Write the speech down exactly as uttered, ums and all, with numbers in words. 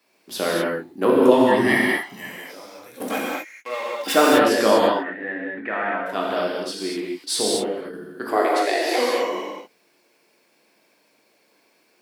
So, no longer here. Found that it's gone, and then the guy I found out this week sold her recording space.